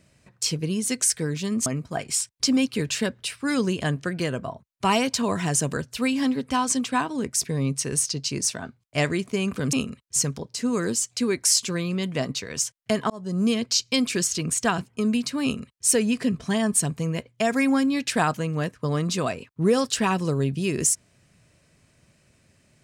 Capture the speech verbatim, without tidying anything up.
activities, excursions, one place to make your trip truly unforgettable. Viator has over three hundred thousand travel experiences to choose from. Everything from simple tours to extreme adventures and all the niche, interesting stuff in between. So you can plan something that everyone you're traveling with will enjoy. Real traveler reviews